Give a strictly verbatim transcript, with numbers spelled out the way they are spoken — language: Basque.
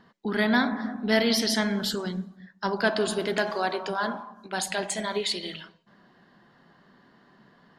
Hurrena, berriz esan zuen, abokatuz betetako aretoan bazkaltzen ari zirela.